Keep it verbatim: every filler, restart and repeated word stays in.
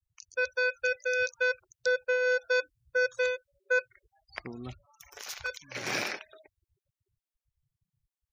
सोलह